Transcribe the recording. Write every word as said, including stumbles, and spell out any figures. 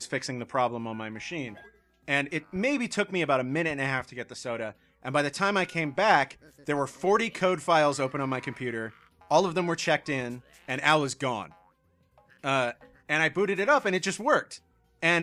fixing the problem on my machine. And it maybe took me about a minute and a half to get the soda. And by the time I came back, there were forty code files open on my computer. All of them were checked in, and Al is gone. Uh, and I booted it up, and it just worked. And